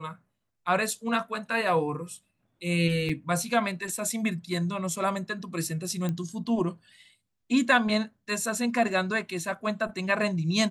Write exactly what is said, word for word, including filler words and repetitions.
abres una cuenta de ahorros, eh, básicamente estás invirtiendo no solamente en tu presente, sino en tu futuro, y también te estás encargando de que esa cuenta tenga rendimiento.